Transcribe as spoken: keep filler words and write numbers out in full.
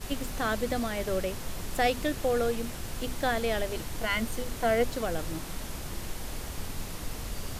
League സ്ഥാപിതമായതോടെ cycle പോളോയും ഇക്കാലയളവിൽ ഫ്രാൻസിൽ തഴച്ചു വളർന്നു.